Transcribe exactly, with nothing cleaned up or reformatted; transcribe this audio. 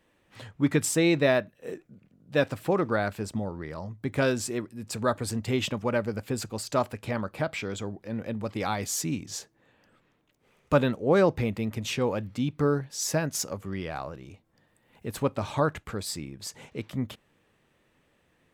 We could say that that the photograph is more real because it, it's a representation of whatever the physical stuff the camera captures or and, and what the eye sees. But an oil painting can show a deeper sense of reality. It's what the heart perceives. It can